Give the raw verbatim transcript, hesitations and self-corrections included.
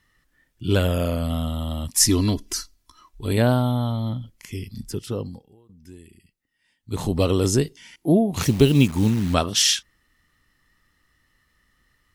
לציונות. הוא היה כניצוץ שואה מאוד מחובר לזה. הוא חיבר ניגון מרש,